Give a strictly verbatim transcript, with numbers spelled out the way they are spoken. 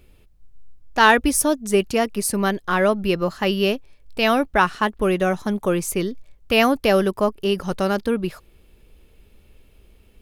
তাৰ পিছত যেতিয়া কিছুমান আৰৱ ব্যৱসায়ীয়ে তেওঁৰ প্ৰাসাদ পৰিদৰ্শন কৰিছিল, তেওঁ তেওঁলোকক এই ঘটনাটোৰ বিষয়ে